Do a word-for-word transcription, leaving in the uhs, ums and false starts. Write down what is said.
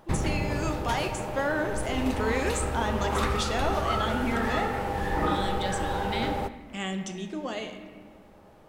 To Bikes, Burrs, and Brews, I'm Lexi Michelle, and I'm here with... I'm Jessica Monahan. And Danica White.